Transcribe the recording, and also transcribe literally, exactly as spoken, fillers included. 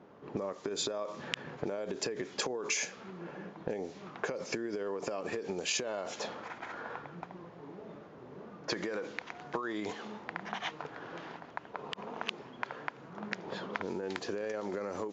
knock this out, and I had to take a torch and cut through there without hitting the shaft to get it free. And then today I'm gonna hope